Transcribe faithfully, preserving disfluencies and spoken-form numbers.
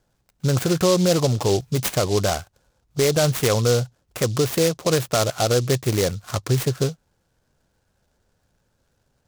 नोंसोरथ' मेरगमखौ मिथिखागौ दा, बे दानसेयावनो खेबबेसे फरेस्टार आरो बेटेलियन हाबफैसोखो?